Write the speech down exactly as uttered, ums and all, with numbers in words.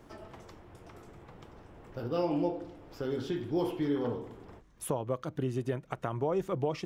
Тогда он мог совершить госпереворот. Собак президент Атамбоев bosh